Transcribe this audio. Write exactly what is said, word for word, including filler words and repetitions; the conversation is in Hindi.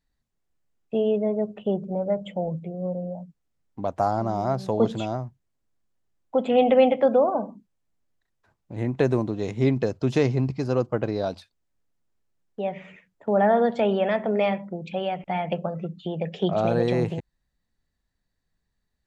चीज है जो खींचने पे छोटी हो रही है। बताना, हम्म, कुछ सोचना। कुछ हिंट विंट तो दो। हिंट दूं तुझे? हिंट, तुझे हिंट की जरूरत पड़ रही है आज। यस। थोड़ा सा तो चाहिए ना, तुमने आज पूछा ही ऐसा है, ऐसी कौन सी चीज है खींचने पे अरे छोटी।